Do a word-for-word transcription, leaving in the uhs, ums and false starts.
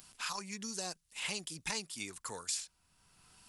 How you do that hanky-panky, of course.